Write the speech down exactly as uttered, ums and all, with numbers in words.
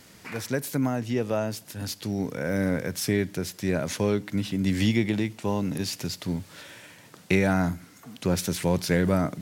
Das letzte Mal hier warst, hast du äh, erzählt, dass dir Erfolg nicht in die Wiege gelegt worden ist, dass du eher, du hast das Wort selber